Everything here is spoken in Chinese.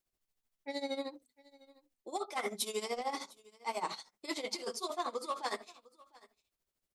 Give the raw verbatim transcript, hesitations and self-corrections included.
嗯，我感觉，哎呀，就是这个做饭不做饭，